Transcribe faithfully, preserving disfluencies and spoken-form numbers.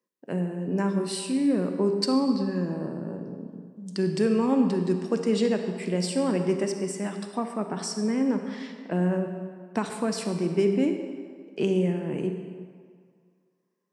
euh, n'a reçu autant de, de demandes de, de protéger la population avec des tests P C R trois fois par semaine, euh, parfois sur des bébés, et, euh, et